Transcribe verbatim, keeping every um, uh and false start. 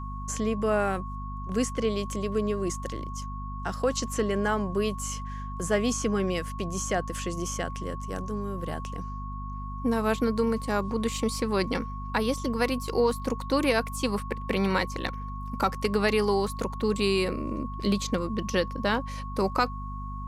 либо выстрелить, либо не выстрелить. А хочется ли нам быть зависимыми в пятьдесят и в шестьдесят лет? Я думаю, вряд ли. Да, важно думать о будущем сегодня. А если говорить о структуре активов предпринимателя, как ты говорила о структуре личного бюджета, да, то как